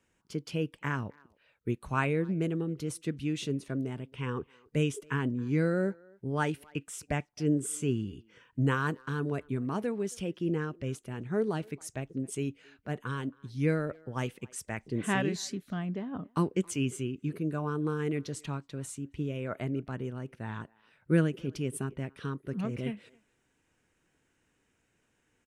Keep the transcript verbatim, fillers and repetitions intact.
to take out required minimum distributions from that account based on your life expectancy, not on what your mother was taking out based on her life expectancy, but on your life expectancy. How does she find out? Oh, it's easy. You can go online or just talk to a C P A or anybody like that. Really, K T, it's not that complicated. Okay.